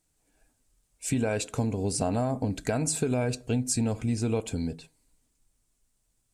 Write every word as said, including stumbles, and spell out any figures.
Vielleicht kommt Rosanna und ganz vielleicht bringt sie noch Lieselotte mit.